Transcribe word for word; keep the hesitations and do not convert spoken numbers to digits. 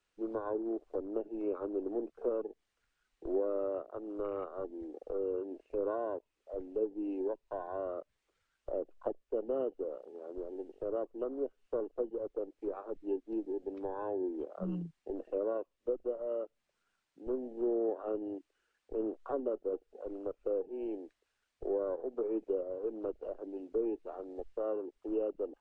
بالمعروف والنهي عن المنكر، وأن الانحراف الذي وقع قد تمادى، يعني الانحراف لم يحصل فجأة في عهد يزيد بن معاوية، الانحراف بدأ منذ أن انقلبت المفاهيم وأبعد أئمة أهل البيت عن مسار القيادة